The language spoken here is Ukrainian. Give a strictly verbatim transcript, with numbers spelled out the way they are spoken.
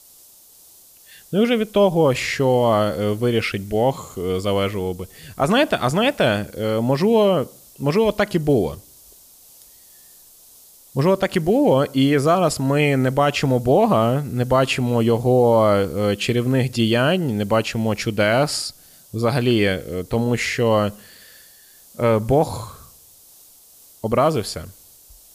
Ну і вже від того, що вирішить Бог, залежало би. А знаєте, а знаєте, можливо, можливо, так і було. Можливо, так і було, і зараз ми не бачимо Бога, не бачимо Його чарівних діянь, не бачимо чудес взагалі, тому що Бог образився.